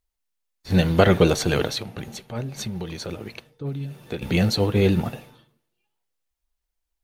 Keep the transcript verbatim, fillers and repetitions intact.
Sin embargo, la celebración principal simboliza la victoria del bien sobre el mal.